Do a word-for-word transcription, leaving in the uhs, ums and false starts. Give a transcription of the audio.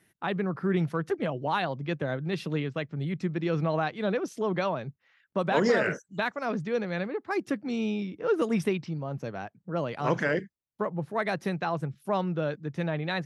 I'd been recruiting for, it took me a while to get there. Initially, it was like from the YouTube videos and all that, you know, and it was slow going. But back, oh, yeah. when I was, back when I was doing it, man, I mean, it probably took me, it was at least eighteen months, I bet, really. Honestly. Okay. Before I got ten thousand from the, the ten ninety-nines.